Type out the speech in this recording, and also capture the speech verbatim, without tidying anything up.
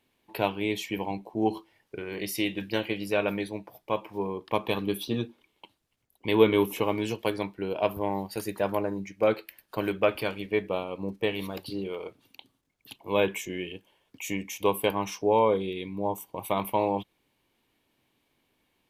carré, suivre en cours, euh, essayer de bien réviser à la maison pour pas, pour, pas perdre le fil. Mais ouais, mais au fur et à mesure, par exemple, avant, ça c'était avant l'année du bac, quand le bac est arrivé, bah, mon père il m'a dit, euh, ouais, tu, tu, tu dois faire un choix, et moi, fr- enfin, enfin,